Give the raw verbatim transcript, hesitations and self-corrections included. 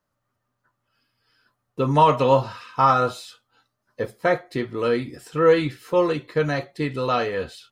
The model has effectively three fully connected layers.